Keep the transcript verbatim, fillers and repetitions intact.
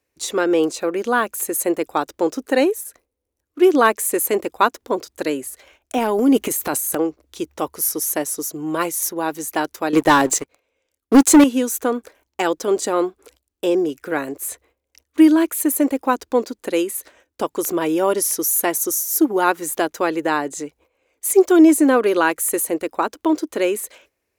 Ultimamente é o Relax sessenta e quatro ponto três. O Relax sessenta e quatro ponto três é a única estação que toca os sucessos mais suaves da atualidade. Whitney Houston, Elton John, Amy Grant. Relax sessenta e quatro ponto três toca os maiores sucessos suaves da atualidade. Sintonize na Relax sessenta e quatro ponto três